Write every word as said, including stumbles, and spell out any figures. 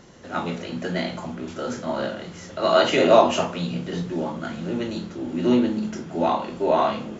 now with the Internet and computers and all that right actually a lot of shopping you can just do online you don't even need to you don't even need to go out you go out